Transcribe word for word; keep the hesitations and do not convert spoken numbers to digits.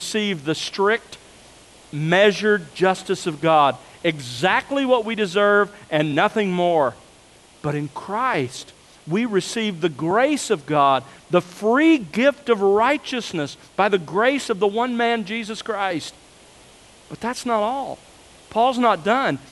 receive the strict, measured justice of God. Exactly what we deserve and nothing more. But in Christ, we receive the grace of God, the free gift of righteousness by the grace of the one man, Jesus Christ. But that's not all. Paul's not done.